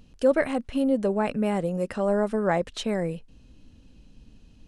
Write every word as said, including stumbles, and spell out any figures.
Gilbert had painted the white matting the color of a ripe cherry.